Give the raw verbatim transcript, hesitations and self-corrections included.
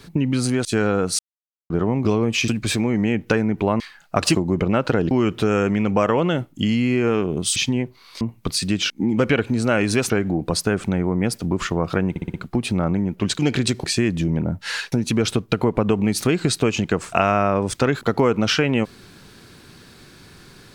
Небезвестие с Кадыровым, главой, судя по всему, имеют тайный план. Активного губернатора ликуют Минобороны и сочни подсидеть. Во-первых, не знаю, известно Шойгу, поставив на его место бывшего охранника Путина, а ныне тульского критику Алексея Дюмина. Для тебя что-то такое подобное из твоих источников? А во-вторых, какое отношение